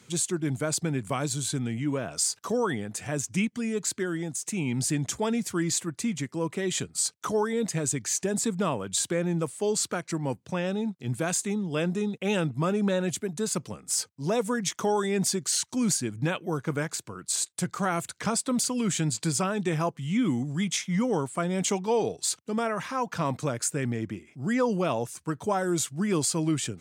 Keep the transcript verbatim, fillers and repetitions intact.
Registered investment advisors in the U S, Corient has deeply experienced teams in twenty-three strategic locations. Corient has extensive knowledge spanning the full spectrum of planning, investing, lending, and money management disciplines. Leverage Corient's exclusive network of experts to craft custom solutions designed to help you reach your financial goals, no matter how complex they may be. Real wealth requires real solutions.